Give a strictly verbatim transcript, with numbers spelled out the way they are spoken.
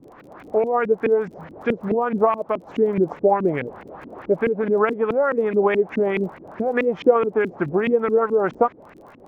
or that there's just one drop upstream that's forming it. If there's an irregularity in the wave train, that may show that there's debris in the river or something.